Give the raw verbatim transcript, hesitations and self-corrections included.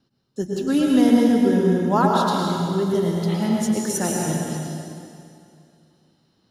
The three men in the room watched him with an intense excitement.